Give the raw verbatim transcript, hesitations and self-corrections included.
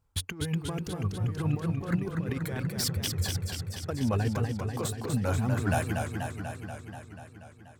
Student मात्र मेरो मन पर्ने परिकार अनि मलाई मलाई मलाई कस्तो नराम्रो लाग्यो।